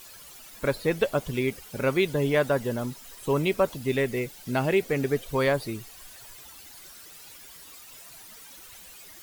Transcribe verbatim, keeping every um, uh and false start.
ਪ੍ਰਸਿੱਧ ਅਥਲੀਟ ਰਵੀ ਦਹੀਆ ਦਾ ਜਨਮ ਸੋਨੀਪਤ ਜ਼ਿਲ੍ਹੇ ਦੇ ਨਾਹਰੀ ਪਿੰਡ ਵਿੱਚ ਹੋਇਆ ਸੀ।